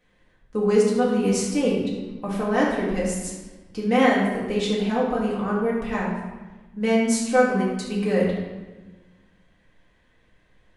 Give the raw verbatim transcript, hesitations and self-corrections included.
The wisdom of the estate, or philanthropists, demands that they should help on the onward path men struggling to be good.